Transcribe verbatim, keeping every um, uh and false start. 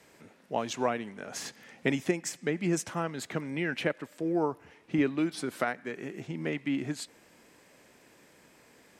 while he's writing this. And he thinks maybe his time is coming near. In chapter four, he alludes to the fact that he may be, his